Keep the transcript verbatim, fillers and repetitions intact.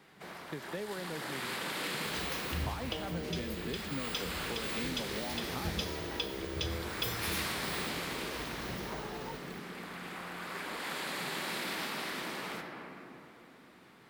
If they were in those meetings. I haven't been this nervous for a game in a long time.